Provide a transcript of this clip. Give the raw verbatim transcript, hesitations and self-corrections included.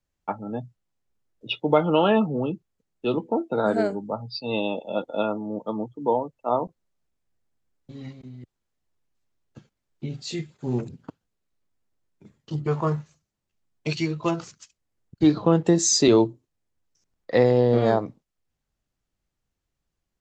bairro, né? Tipo, o bairro não é ruim, pelo contrário, Aham. o bairro, assim, é, é, é mu- é muito bom e tal. E, e tipo, o que que, acon- o que, que acon- o que que aconteceu? É, Ah,